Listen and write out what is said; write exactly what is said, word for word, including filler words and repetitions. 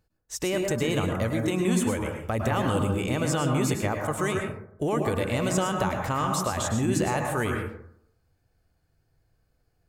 Stay up to date on everything newsworthy by downloading the Amazon Music app for free, or go to amazon dot com slash news ad free.